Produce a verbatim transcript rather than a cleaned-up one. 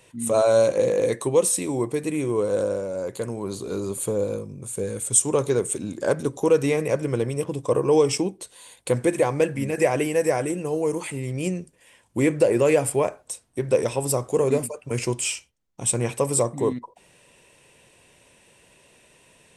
مم. فكوبارسي وبيدري و- كانوا ز- ز- في في في صوره كده في ال- قبل الكوره دي، يعني قبل ما لامين ياخد القرار اللي هو يشوط، كان بيدري عمال مم. بينادي عليه ينادي عليه ان هو يروح لليمين ويبدا يضيع في وقت، يبدا يحافظ على الكوره ويضيع في مم. وقت ما يشوطش عشان يحتفظ على الكوره. مم.